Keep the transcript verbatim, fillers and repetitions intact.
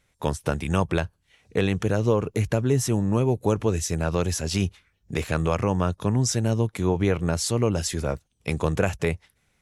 Constantinopla, el emperador establece un nuevo cuerpo de senadores allí, dejando a Roma con un senado que gobierna solo la ciudad. En contraste,